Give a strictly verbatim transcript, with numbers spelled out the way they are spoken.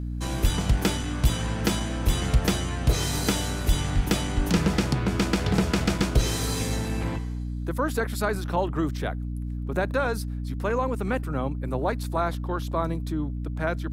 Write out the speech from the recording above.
The first exercise is called groove check. What that does is you play along with the metronome and the lights flash corresponding to the pads you're